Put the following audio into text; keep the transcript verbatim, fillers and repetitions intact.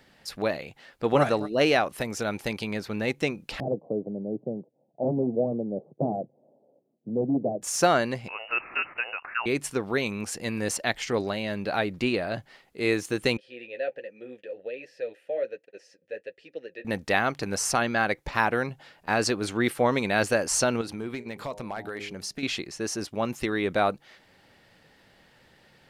way. But one right, of the right. layout things that I'm thinking is when they think cataclysm and they think only warm in this spot, maybe that sun creates the rings in this extra land idea is the thing heating it up, and it moved away so far that the, that the people that didn't adapt and the cymatic pattern as it was reforming and as that sun was moving, they call it the migration of species. This is one theory about